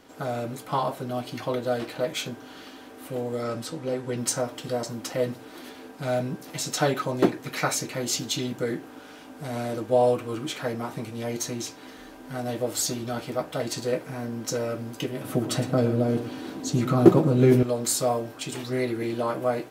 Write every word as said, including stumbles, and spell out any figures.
Um, it's part of the Nike holiday collection for um, sort of late winter two thousand ten. Um, it's a take on the, the classic A C G boot, uh, the Wildwood, which came out I think in the eighties, and they've obviously Nike have updated it and um, given it a full tech overload. So you've kind of got the Lunarlon sole, which is really really lightweight.